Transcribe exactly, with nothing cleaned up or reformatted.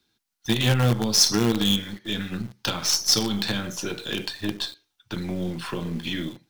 The era was swirling in dust so intense that it hid the moon from view.